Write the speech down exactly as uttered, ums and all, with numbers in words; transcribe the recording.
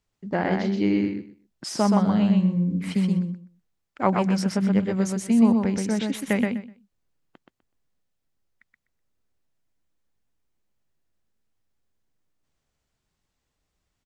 idade, sua mãe, enfim, alguém da sua família vê você sem roupa. Isso eu acho estranho.